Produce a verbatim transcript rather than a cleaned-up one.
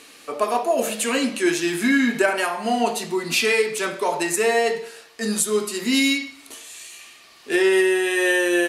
Euh, par rapport au featuring que j'ai vu dernièrement, Thibaut InShape, Jump Core D Z, Enzo T V, et